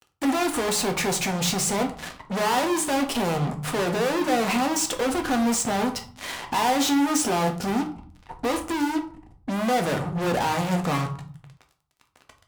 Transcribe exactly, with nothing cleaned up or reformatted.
And therefore, Sir Tristram, she said, rise thy king, for though thou hast overcome this knight, as ye was likely, with thee never would I have gone.